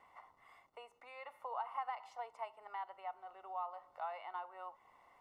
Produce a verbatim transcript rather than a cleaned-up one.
These beautiful, I have actually taken them out of the oven a little while ago, and I will